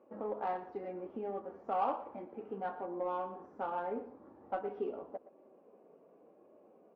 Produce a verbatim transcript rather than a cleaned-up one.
Simple as doing the heel of a sock and picking up along the side of the heel.